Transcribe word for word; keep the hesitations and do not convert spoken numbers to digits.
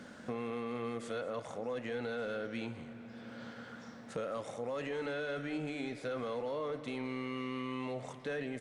فأخرجنا به فأخرجنا به ثمرات مختلفة